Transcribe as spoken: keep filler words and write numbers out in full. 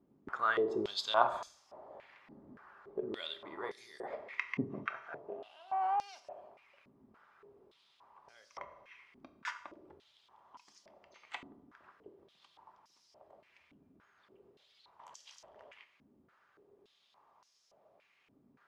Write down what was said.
clients and my staff. I'd rather be right here.